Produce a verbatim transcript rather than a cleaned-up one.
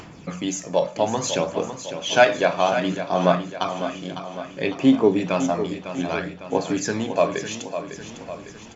Biographies about Thomas Shelton, Shaikh Yahya bin Ahmad Al-Fahi, and P. Govindasamy was recently published.